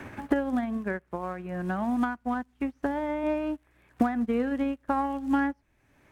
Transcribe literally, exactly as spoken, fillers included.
to linger, for you know not what you say. When duty calls my